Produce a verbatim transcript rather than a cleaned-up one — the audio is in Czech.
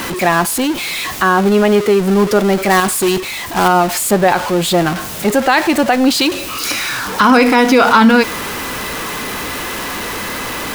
krásy a vnímanie tej vnútornej krásy uh, v sebe ako žena. Je to tak? Je to tak, Miši? Ahoj, Káťo, ano.